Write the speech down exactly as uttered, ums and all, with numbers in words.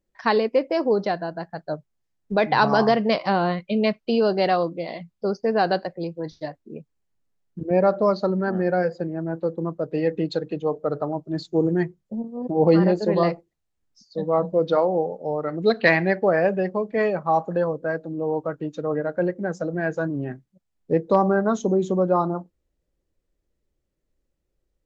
खा लेते थे, हो जाता था खत्म। बट अब हाँ, अगर एनएफटी वगैरह हो गया है तो उससे ज्यादा तकलीफ हो जाती है। मेरा तो असल में हाँ। मेरा ऐसा नहीं है। मैं तो, तुम्हें पता ही है, टीचर की जॉब करता हूँ अपने स्कूल में। हम्म, वही हमारा है, तो सुबह रिलैक्स। सुबह को जाओ। और मतलब कहने को है देखो कि हाफ डे होता है तुम लोगों का टीचर वगैरह का, लेकिन असल में ऐसा नहीं है। एक तो हमें ना सुबह ही सुबह जाना